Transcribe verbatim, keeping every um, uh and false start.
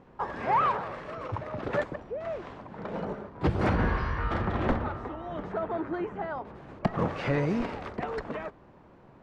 Someone please help. Okay.